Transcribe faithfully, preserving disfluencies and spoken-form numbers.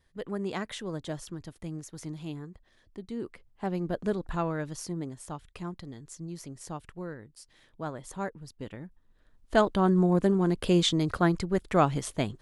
But when the actual adjustment of things was in hand, the Duke, having but little power of assuming a soft countenance and using soft words, while his heart was bitter, felt on more than one occasion inclined to withdraw his thanks.